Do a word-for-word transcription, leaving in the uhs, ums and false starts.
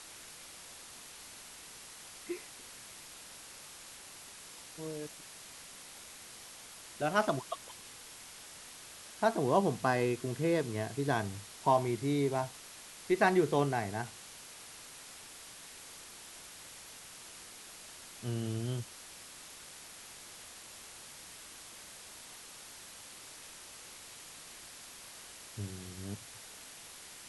เออแล้วถ้าสมมติถ้าสมมติว่าผมไปกรุงเทพเงี้ยพี่จันพอมีที่ปะพี่จันอยู่โซนไหนนะอืมอืม